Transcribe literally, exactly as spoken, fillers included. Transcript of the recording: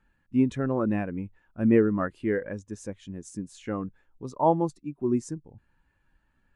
The internal anatomy, I may remark here as dissection has since shown, was almost equally simple.